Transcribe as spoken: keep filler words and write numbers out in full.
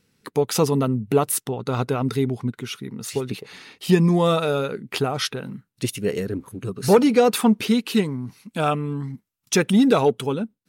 Boxer, sondern Bloodsport. Da hat er am Drehbuch mitgeschrieben. Das wollte ich hier nur äh, klarstellen. Richtiger Ehrenbruder. Bodyguard von Peking. Ähm, Jet Li in der Hauptrolle.